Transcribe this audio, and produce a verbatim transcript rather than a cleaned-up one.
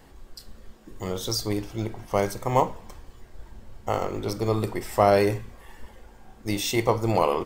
And let's just wait for the liquify to come up. I'm just gonna liquify the shape of the model